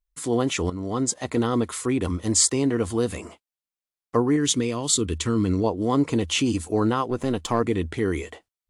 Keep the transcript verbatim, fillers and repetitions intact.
influential in one's economic freedom and standard of living. Arrears may also determine what one can achieve or not within a targeted period.